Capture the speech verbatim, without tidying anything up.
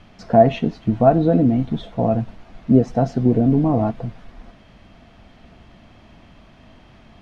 As caixas de vários alimentos fora e está segurando uma lata.